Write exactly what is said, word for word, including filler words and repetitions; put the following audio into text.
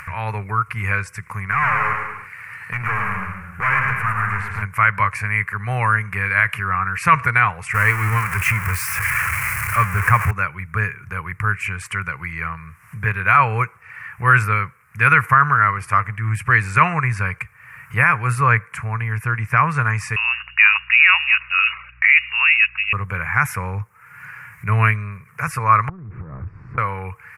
all the work he has to clean out, and going, why didn't the farmer just spend five bucks an acre more and get Acuron or something else, right? We went with the cheapest of the couple that we bid, that we purchased or that we um, bid it out. Whereas the the other farmer I was talking to who sprays his own, he's like, yeah, it was like twenty or thirty thousand. I say, a little bit of hassle, knowing that's a lot of money for us. So